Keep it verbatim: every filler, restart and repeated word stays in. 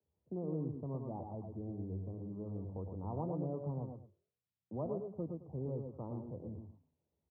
Ultimately, some of that identity is going to be really important. I want to know kind of what is Coach Taylor trying to